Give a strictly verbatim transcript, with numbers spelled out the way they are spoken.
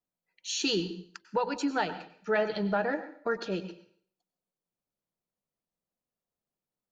She. What would you like, bread and butter or cake?